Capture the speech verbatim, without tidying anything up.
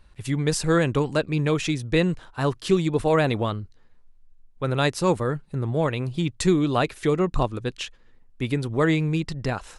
If you miss her and don't let me know she's been, I'll kill you before anyone." When the night's over, in the morning, he too, like Fyodor Pavlovitch, begins worrying me to death.